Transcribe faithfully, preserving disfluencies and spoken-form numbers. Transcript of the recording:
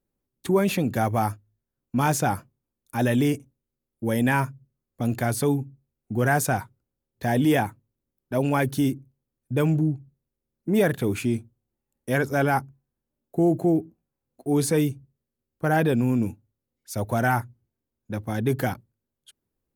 tuwon shinkafa, masa, alale, waina, fankasau, gurasa, taliya, ɗanwake, dambu, miyar taushe, 'yar tsala, koko, ƙosai, fura da nono, sakwara, dafaduka.